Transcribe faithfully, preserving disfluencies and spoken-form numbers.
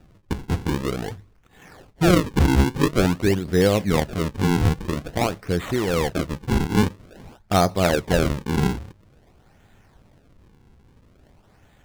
Her vil eventuelt være opmærksom på centralt placerede arbejdere.